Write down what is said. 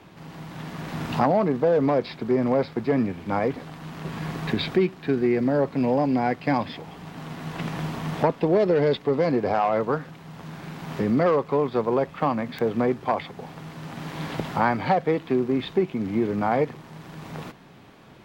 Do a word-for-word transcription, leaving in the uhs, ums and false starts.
I wanted very much to be in West Virginia tonight to speak to the American Alumni Council. What the weather has prevented, however, the miracles of electronics has made possible. I'm happy to be speaking to you tonight